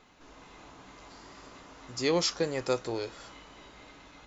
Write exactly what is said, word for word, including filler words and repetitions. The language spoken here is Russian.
девушка не татуев